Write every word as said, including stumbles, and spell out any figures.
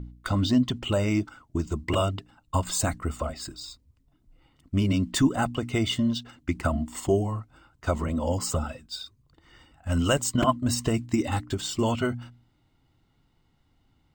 comes into play with the blood of sacrifices, meaning two applications become four, covering all sides. And let's not mistake the act of slaughter